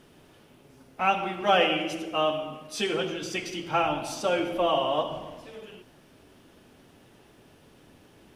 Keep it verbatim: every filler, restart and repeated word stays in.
And we raised um, two hundred and sixty pounds so far.